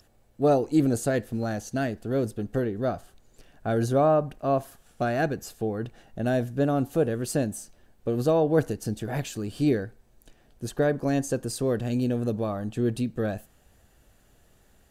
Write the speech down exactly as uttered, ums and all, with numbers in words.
Well, even aside from last night, the road's been pretty rough. I was robbed off by Abbotsford, and I've been on foot ever since. But it was all worth it since you're actually here." The scribe glanced at the sword hanging over the bar and drew a deep breath.